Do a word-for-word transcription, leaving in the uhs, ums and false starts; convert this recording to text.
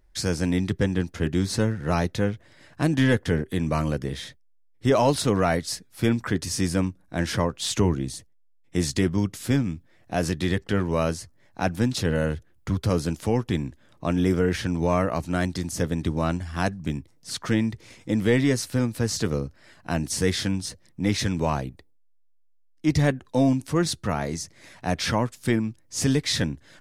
as an independent producer, writer, and director in Bangladesh. He also writes film criticism and short stories. His debut film as a director was Adventurer two thousand fourteen on Liberation War of nineteen seventy-one had been screened in various film festivals and sessions nationwide. It had won first prize at Short Film Selection